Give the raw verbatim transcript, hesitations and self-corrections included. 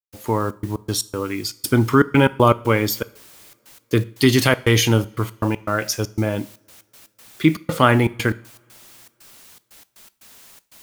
for people with disabilities. It's been proven in a lot of ways that the digitization of performing arts has meant people are finding